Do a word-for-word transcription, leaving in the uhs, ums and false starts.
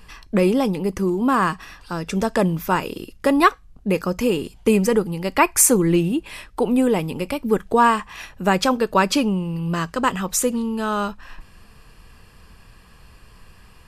Đấy là những cái thứ mà uh, chúng ta cần phải cân nhắc để có thể tìm ra được những cái cách xử lý cũng như là những cái cách vượt qua. Và trong cái quá trình mà các bạn học sinh uh,